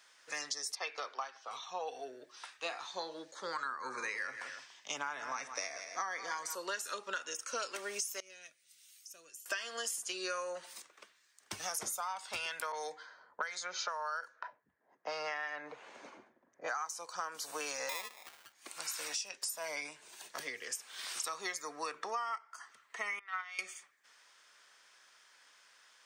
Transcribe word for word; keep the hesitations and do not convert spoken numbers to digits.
Then just take up like the whole, that whole corner over there. And I didn't like that. All right, y'all. So let's open up this cutlery set. So it's stainless steel. It has a soft handle, razor sharp. And it also comes with, let's see, it should say, oh, here it is. So here's the wood block, paring knife.